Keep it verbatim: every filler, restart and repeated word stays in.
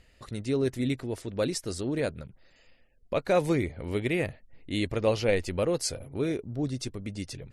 не делает великого футболиста заурядным. Пока вы в игре и продолжаете бороться, вы будете победителем.